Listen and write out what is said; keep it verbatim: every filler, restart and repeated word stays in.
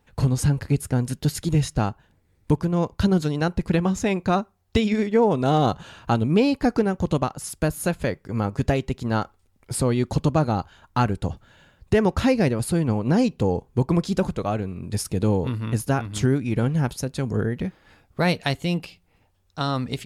このさんかげつかんずっと好きでした。僕の彼女になってくれませんかっていうような、あの、明確な言葉、specific、まあ、具体的な、そういう言葉があると。でも海外ではそういうのないと僕も聞いたことがあるんですけど、mm-hmm, Is that mm-hmm. true? You don't have such a word? Right. I think um, if